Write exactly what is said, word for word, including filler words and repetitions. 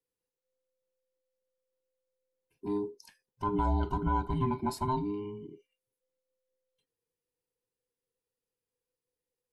مم. طب طب لو أكلمك مثلا